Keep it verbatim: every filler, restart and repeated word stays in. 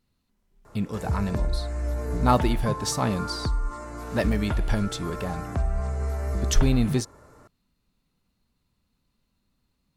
in other animals. Now that you've heard the science, let me read the poem to you again. Between invisible